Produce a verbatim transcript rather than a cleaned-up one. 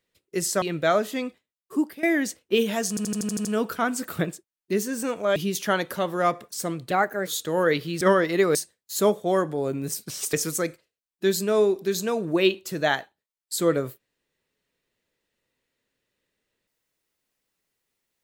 is somebody embellishing? Who cares? It has n- no consequence. This isn't like he's trying to cover up some darker story. He's or it was so horrible in this. So it's like there's no there's no weight to that sort of.